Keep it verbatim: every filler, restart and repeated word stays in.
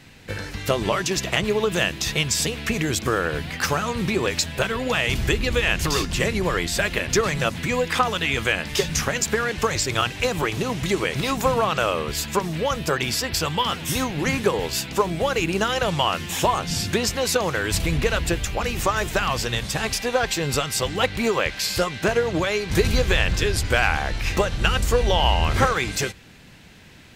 The largest annual event in Saint Petersburg, Crown Buick's Better Way Big Event through January second during the Buick Holiday Event. Get transparent pricing on every new Buick, new Veranos from one hundred thirty-six dollars a month, new Regals from one hundred eighty-nine dollars a month. Plus, business owners can get up to twenty-five thousand dollars in tax deductions on select Buicks. The Better Way Big Event is back, but not for long. Hurry to